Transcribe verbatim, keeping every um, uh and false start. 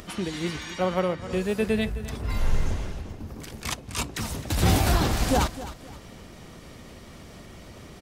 फटाफट दे दे दे दे